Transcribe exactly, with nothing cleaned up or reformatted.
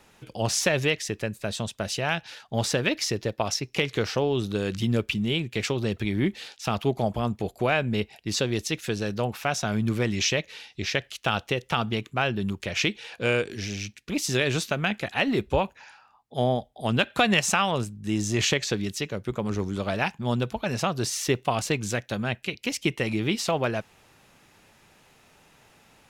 On savait que c'était une station spatiale. On savait qu'il s'était passé quelque chose de, d'inopiné, quelque chose d'imprévu, sans trop comprendre pourquoi, mais les Soviétiques faisaient donc face à un nouvel échec, échec qui tentait tant bien que mal de nous cacher. Euh, je préciserais justement qu'à l'époque, On, on a connaissance des échecs soviétiques, un peu comme je vous le relate, mais on n'a pas connaissance de ce qui s'est passé exactement. Qu'est-ce qui est arrivé? Ça, on va la...